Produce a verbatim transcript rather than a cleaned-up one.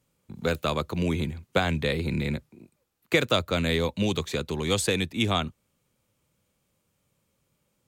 vertaa vaikka muihin bändeihin, niin kertaakaan ei ole muutoksia tullut, jos ei nyt ihan